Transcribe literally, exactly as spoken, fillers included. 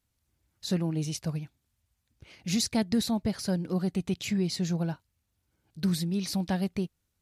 selon les historiens. Jusqu'à deux cents personnes auraient été tuées ce jour-là. douze mille sont arrêtées,